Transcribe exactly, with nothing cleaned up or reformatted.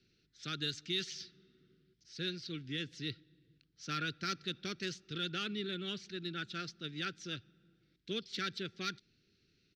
S-a deschis sensul vieții, s-a arătat că toate strădanile noastre din această viață, tot ceea ce fac